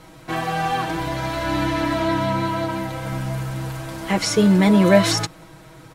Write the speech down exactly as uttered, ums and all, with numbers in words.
I've seen many rifts.